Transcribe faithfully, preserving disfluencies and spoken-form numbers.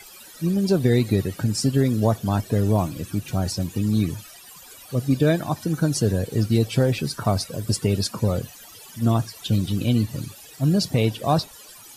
Humans are very good at considering what might go wrong if we try something new. What we don't often consider is the atrocious cost of the status quo, not changing anything. On this page, ask